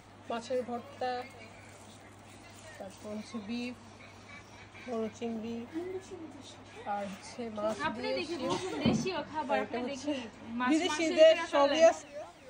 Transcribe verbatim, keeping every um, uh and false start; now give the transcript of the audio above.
মাছের ভর্তা, তারপর হচ্ছে বিফ, বড় চিংড়ি, আর হচ্ছে মাছ দিয়ে বিদেশিদের সবই আছে।